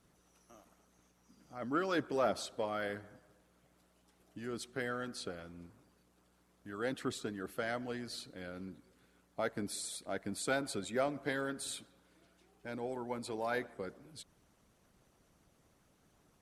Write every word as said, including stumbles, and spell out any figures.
I'm really blessed by you as parents and your interest in your families, and I can I can sense as young parents and older ones alike, but